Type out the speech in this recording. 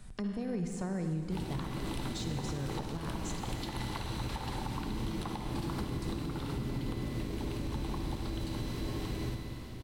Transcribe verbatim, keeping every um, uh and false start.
I'm very sorry you did that, she observed at last.